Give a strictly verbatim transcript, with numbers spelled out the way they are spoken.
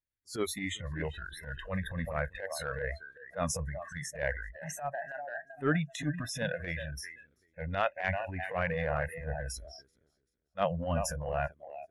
Association of Realtors in their twenty twenty-five tech survey found something pretty staggering. I saw that number. thirty-two percent of agents have not actively tried A I for their business. Not once in the last